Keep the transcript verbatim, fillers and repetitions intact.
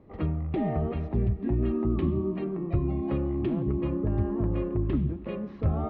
else to do. Running around looking so